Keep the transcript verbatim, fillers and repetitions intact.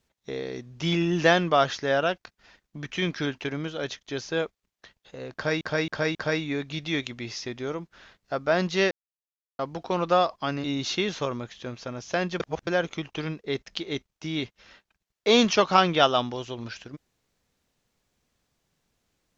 E, dilden başlayarak bütün kültürümüz açıkçası e, kay, kay, kay, kayıyor gidiyor gibi hissediyorum. Ya bence ya bu konuda hani şeyi sormak istiyorum sana. Sence popüler kültürün etki ettiği en çok hangi alan bozulmuştur?